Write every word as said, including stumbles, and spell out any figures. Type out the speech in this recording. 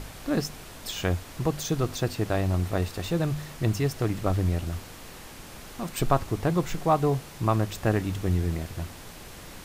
To jest trzy, bo trzy do trzeciej daje nam dwadzieścia siedem, więc jest to liczba wymierna. No w przypadku tego przykładu mamy cztery liczby niewymierne.